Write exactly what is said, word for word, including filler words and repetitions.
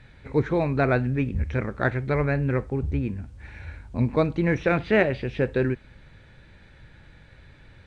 Au son de la divine, se recache derrière la courtine. On continue sans cesse cette lutte.